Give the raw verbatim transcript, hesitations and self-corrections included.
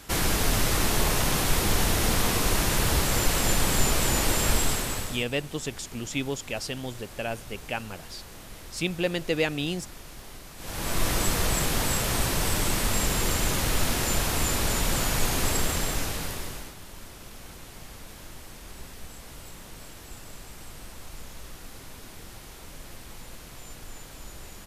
Y eventos exclusivos que hacemos detrás de cámaras. Simplemente ve a mi Instagram.